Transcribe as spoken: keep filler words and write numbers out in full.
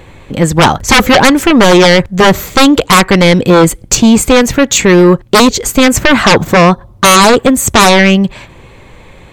as well. So if you're unfamiliar, the THINK acronym is T stands for true, H stands for helpful, I inspiring,